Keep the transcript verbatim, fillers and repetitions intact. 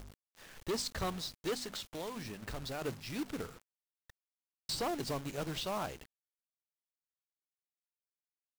This comes, this explosion comes out of Jupiter. The sun is on the other side.